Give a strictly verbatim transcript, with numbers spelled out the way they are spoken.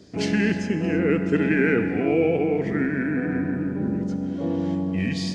Чуть не тревожит.